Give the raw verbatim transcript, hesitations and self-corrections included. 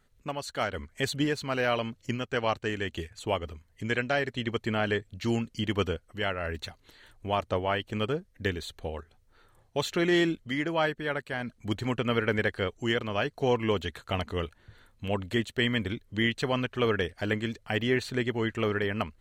നമസ്കാരം. S B S Malayalam ഇന്നത്തെ വാർത്തയിലേക്ക് സ്വാഗതം. ഇന്ന് രണ്ടായിരത്തി ഇരുപത്തിനാല് ജൂൺ ഇരുപത് വ്യാഴാഴ്ച. വാർത്ത വായിക്കുന്നത് ഡെലിസ് പോൾ. ഓസ്ട്രേലിയയിൽ വീട് വായ്പയടയ്ക്കാൻ ബുദ്ധിമുട്ടുന്നവരുടെ നിരക്ക് ഉയർന്നതായി കോർലോജിക് കണക്കുകൾ. മോർട്ട്ഗേജ് പേയ്മെന്റിൽ വീഴ്ച വന്നിട്ടുള്ളവരുടെ അല്ലെങ്കിൽ അരിയേഴ്സിലേക്ക് പോയിട്ടുള്ളവരുടെ എണ്ണം